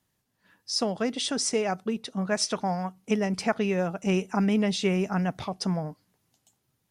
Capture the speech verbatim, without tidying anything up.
Son rez-de-chaussée abrite un restaurant et l'intérieur est aménagé en appartements.